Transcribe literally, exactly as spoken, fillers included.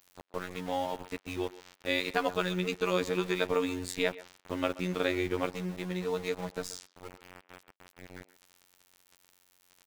con el mismo objetivo. Eh, estamos con el ministro de Salud de la provincia, con Martín Regueiro. Martín, bienvenido, buen día, ¿cómo estás?